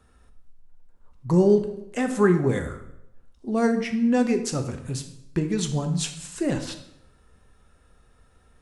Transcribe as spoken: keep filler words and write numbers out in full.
Gold everywhere, large nuggets of it as big as one's fist.